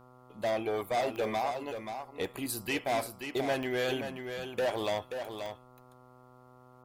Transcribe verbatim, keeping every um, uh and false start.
dans le Val-de-Marne est présidé par Emmanuel Berland.